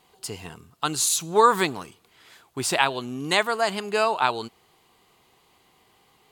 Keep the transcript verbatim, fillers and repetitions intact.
to him. Unswervingly, we say, I will never let him go. I will